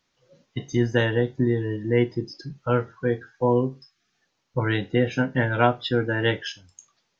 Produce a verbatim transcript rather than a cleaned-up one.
It is directly related to earthquake fault orientation and rupture direction.